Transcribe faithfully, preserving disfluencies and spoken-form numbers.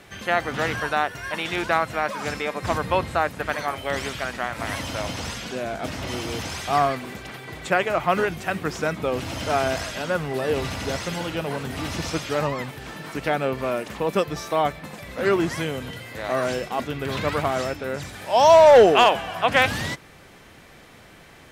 Shaq was ready for that, and he knew down smash was going to be able to cover both sides depending on where he was going to try and land. So yeah, absolutely. Um, Shaq at one hundred ten percent though, uh, and then Leo's definitely going to want to use this adrenaline to kind of uh, close out the stock fairly soon. Yeah. All right, opting to recover high right there. Oh! Oh, okay.